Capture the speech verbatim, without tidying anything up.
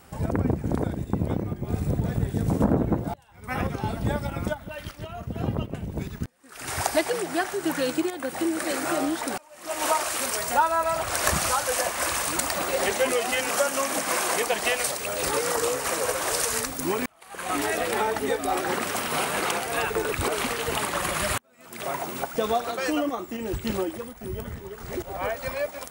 Lakini yapo ndio kile ndio timu ile ile mwisho. La la la. Epeno jeni bano, etar jeni. Coba tu nama tino tino, ya betul ya betul.